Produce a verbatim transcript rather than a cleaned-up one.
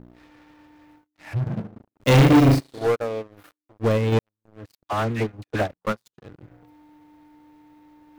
any sort of way of responding to that question.